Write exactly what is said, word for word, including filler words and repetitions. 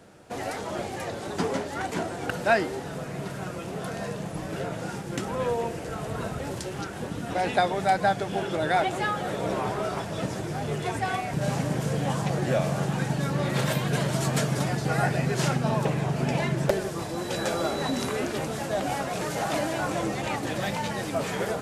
Đây. Stavo dando un punto, ragazzi. Yeah.